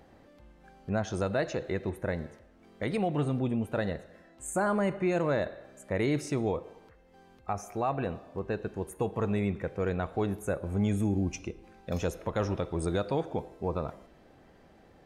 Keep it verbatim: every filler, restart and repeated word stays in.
И наша задача это устранить. Каким образом будем устранять? Самое первое, скорее всего, ослаблен вот этот вот стопорный винт, который находится внизу ручки. Я вам сейчас покажу такую заготовку. Вот она.